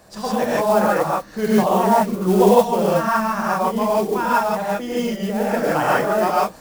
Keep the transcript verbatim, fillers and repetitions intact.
ชอบแต่ข้ออะไรครับคือตอนแรกรู้ว่าเบอร์ห้าครับมีความสุขมากแฮปปี้ยิ้มแจ่มใสครับ